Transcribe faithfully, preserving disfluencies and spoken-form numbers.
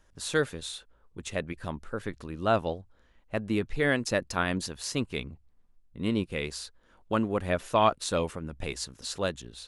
The surface, which had become perfectly level, had the appearance at times of sinking. In any case, one would have thought so from the pace of the sledges.